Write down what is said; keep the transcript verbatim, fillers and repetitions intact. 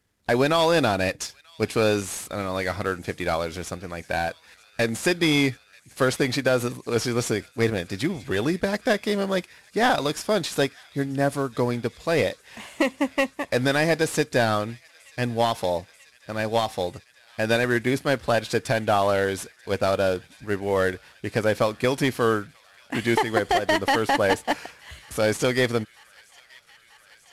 I went all in on it, which was, I don't know, like one hundred fifty dollars or something like that. And Sydney, first thing she does is she's like, wait a minute, did you really back that game? I'm like, yeah, it looks fun. She's like, you're never going to play it. And then I had to sit down and waffle, and I waffled. And then I reduced my pledge to ten dollars without a reward because I felt guilty for reducing my pledge in the first place. So I still gave them